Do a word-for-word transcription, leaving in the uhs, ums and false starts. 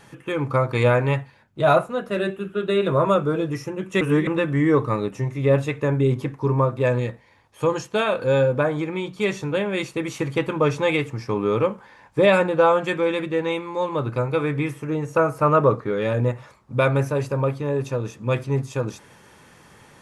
Tereddütlüyüm kanka yani ya aslında tereddütlü değilim ama böyle düşündükçe gözüm de büyüyor kanka. Çünkü gerçekten bir ekip kurmak yani sonuçta e, ben yirmi iki yaşındayım ve işte bir şirketin başına geçmiş oluyorum. Ve hani daha önce böyle bir deneyimim olmadı kanka ve bir sürü insan sana bakıyor. Yani ben mesela işte makinede çalış makinede çalıştım.